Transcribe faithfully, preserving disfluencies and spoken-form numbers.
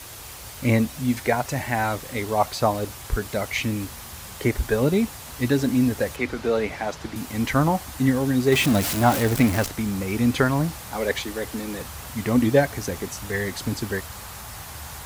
And you've got to have a rock solid production capability. It doesn't mean that that capability has to be internal in your organization. Like, not everything has to be made internally. I would actually recommend that you don't do that, because that gets very expensive very